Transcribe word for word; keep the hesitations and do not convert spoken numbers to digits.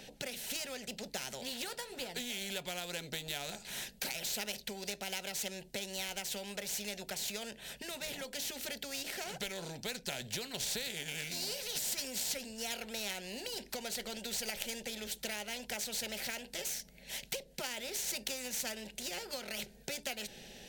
Prefiero el diputado. Y yo también. ¿Y la palabra empeñada? ¿Qué sabes tú de palabras empeñadas, hombre sin educación? ¿No ves lo que sufre tu hija? Pero, Ruperta, yo no sé... ¿Quieres enseñarme a mí cómo se conduce la gente ilustrada en casos semejantes? ¿Te parece que en Santiago respetan...